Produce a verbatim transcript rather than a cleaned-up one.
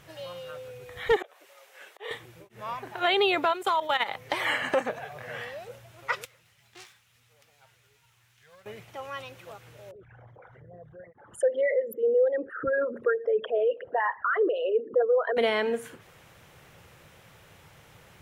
Lainey, your bum's all wet. Don't run into a pool. So here is the new and improved birthday cake that I made. They're little M and M's.